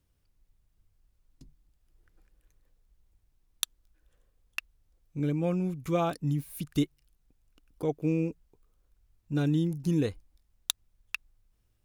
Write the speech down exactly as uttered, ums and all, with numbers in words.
Nlẹmọọnu jua ni fite kọkun nani ginlẹ.